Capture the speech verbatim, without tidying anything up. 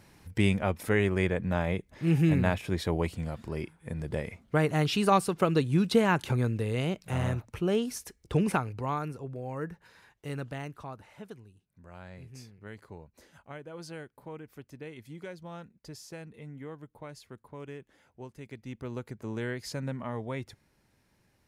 being up very late at night mm-hmm. and naturally so waking up late in the day. Right, and she's also from the 유재하 경연대 and uh. placed 동상 Bronze Award in a band called Heavenly. Right, mm-hmm. very cool. All right, that was our Quoted for today. If you guys want to send in your requests for Quoted, we'll take a deeper look at the lyrics. Send them our way to